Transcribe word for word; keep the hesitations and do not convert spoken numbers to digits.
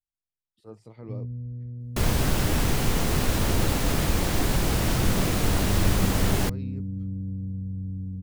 مسلسل حلو قوي. طيب